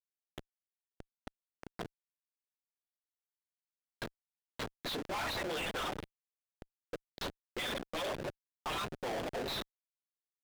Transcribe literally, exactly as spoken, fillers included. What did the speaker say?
Surprisingly enough, in both consoles,